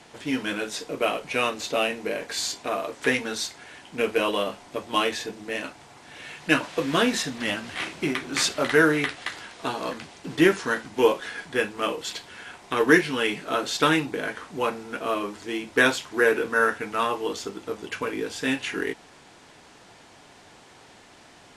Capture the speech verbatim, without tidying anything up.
a few minutes about John Steinbeck's uh, famous novella of Mice and Men. Now, Mice and Men is a very um, different book than most. Originally, uh, Steinbeck, one of the best-read American novelists of, of the twentieth century,